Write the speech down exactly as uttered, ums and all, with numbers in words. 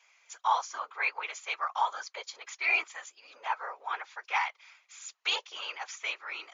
It's also a great way to savor all those bitchin' experiences you never want to forget. Speaking of savoring